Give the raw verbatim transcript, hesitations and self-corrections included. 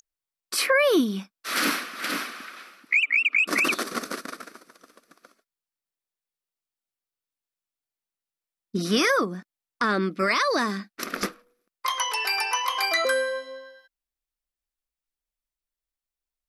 Tree. U. Umbrella.